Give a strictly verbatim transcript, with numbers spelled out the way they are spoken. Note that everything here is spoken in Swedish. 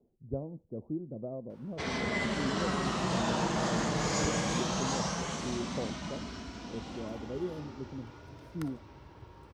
ganska skilda världar. Den här i Karlstad. Och det var ju en liksom stor